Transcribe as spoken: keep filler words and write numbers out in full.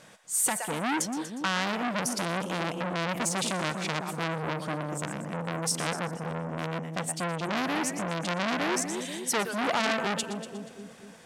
Second, I am hosting a manifestation workshop for your human design. I'm going to start with manifesting generators and generators. So if you are a